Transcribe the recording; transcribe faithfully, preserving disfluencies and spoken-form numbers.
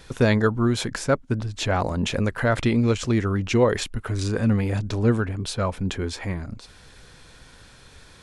With anger, Bruce accepted the challenge, and the crafty English leader rejoiced because his enemy had delivered himself into his hands.